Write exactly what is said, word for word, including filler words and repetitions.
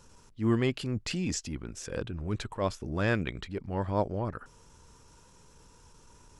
You were making tea, Stephen said, and went across the landing to get more hot water.